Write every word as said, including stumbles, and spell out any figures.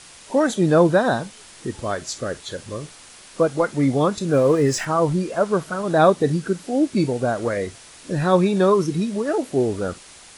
"Of course we know that," replied Striped Chipmunk. "But what we want to know is how he ever found out that he could fool people that way, and how he knows that he will fool them."